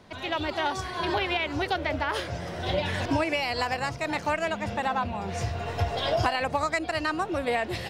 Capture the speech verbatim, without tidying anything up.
Kilómetros y muy bien, muy contenta. Muy bien, la verdad es que mejor de lo que esperábamos. Para lo poco que entrenamos, muy bien.